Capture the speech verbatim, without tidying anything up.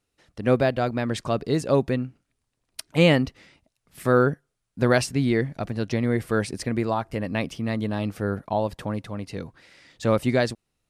The No Bad Dog Members Club is open, and for the rest of the year, up until January first, it's going to be locked in at nineteen ninety-nine dollars for all of twenty twenty-two. So if you guys